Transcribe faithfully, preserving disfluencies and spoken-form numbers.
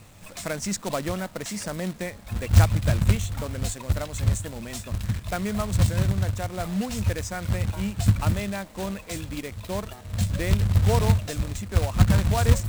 Francisco Bayona, precisamente de Capital Fish, donde nos encontramos en este momento. También vamos a tener una charla muy interesante y amena con el director del coro del municipio de Oaxaca de Juárez,